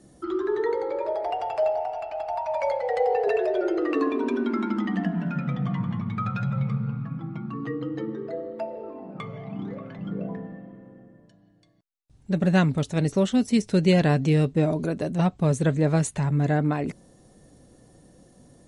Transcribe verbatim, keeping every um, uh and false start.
Dobar dan, poštovani slušalci iz studija Radio Beograda dva. Pozdravlja vas Tamara Malj.